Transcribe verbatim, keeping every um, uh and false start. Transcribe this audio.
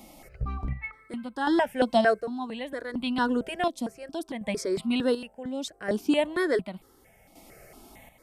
En total, la flota de automóviles de renting aglutina ochocientos treinta y seis mil vehículos al cierre del tercer